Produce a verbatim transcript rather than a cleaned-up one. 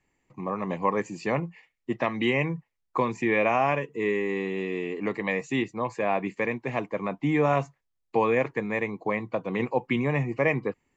tomar una mejor decisión y también considerar eh, lo que me decís, ¿no? O sea, diferentes alternativas, poder tener en cuenta también opiniones diferentes.